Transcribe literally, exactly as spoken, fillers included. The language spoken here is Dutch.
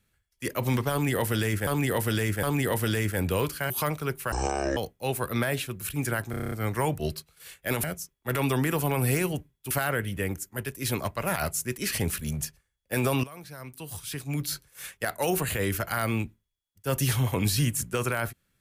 die op een bepaalde manier over leven, een manier over leven, een manier over leven en dood gaat. Een toegankelijk verhaal over een meisje dat bevriend raakt met een robot. En dan, maar dan door middel van een heel vader die denkt, maar dit is een apparaat, dit is geen vriend. En dan langzaam toch zich moet ja, overgeven aan dat hij gewoon ziet dat Ravi